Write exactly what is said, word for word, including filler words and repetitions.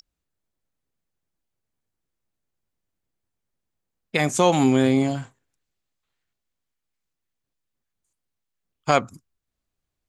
แกงส้มอะไรเงี้ยครับ